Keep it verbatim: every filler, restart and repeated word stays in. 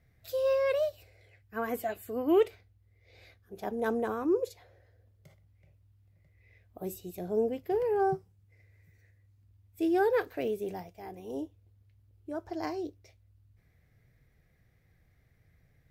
Cutie. Oh, has that food? Nom nom noms. Oh, she's a hungry girl. See, you're not crazy like Annie. You're polite.